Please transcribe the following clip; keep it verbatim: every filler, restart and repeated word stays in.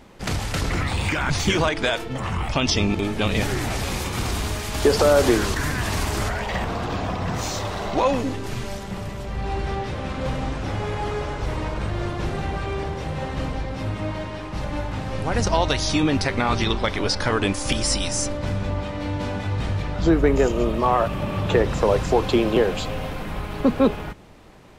Gotcha. You like that punching move, don't you? Yes, I do. Whoa! Why does all the human technology look like it was covered in feces? Because we've been getting our kick for like fourteen years.